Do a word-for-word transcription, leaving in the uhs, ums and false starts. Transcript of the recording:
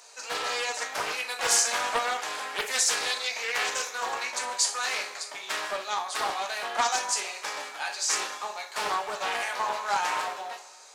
As a queen in December. If you're sitting in your ear, there's no need to explain, cause people lost, swallowed in politics. I just sit on the corner with a hammer right.